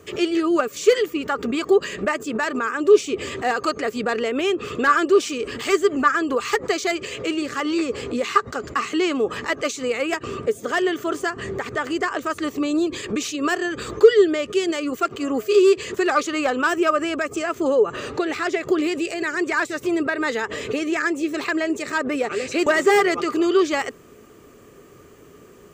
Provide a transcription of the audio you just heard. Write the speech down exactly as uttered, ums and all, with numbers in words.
اللي هو فشل في تطبيقه باعتبار ما عندوش كتله في برلمان، ما عندوش حزب، ما عنده حتى شيء اللي يخليه يحقق احلامه التشريعيه. استغل الفرصه تحت غطاء الفصل الثمانين باش يمرر كل ما كان يفكر فيه في العشريه الماضيه، وذا باعترافه هو. كل حاجه يقول هذه انا عندي عشر سنين مبرمجها، هذه عندي في الحمله الانتخابيه، وزاره التكنولوجيا